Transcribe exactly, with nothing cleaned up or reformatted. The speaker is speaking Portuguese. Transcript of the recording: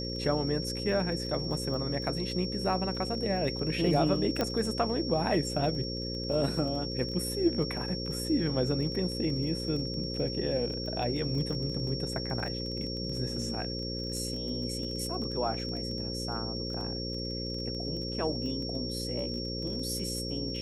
Tinha momentos que a Raíssa ficava uma semana na minha casa e a gente nem pisava na casa dela. E quando chegava, uhum. meio que as coisas estavam iguais, sabe? Uhum. É possível, cara, é possível. Mas eu nem pensei nisso, porque aí é muita, muita, muita sacanagem e desnecessário. Sim, sim. Sabe o que eu acho mais engraçado, cara? É como que alguém consegue consistente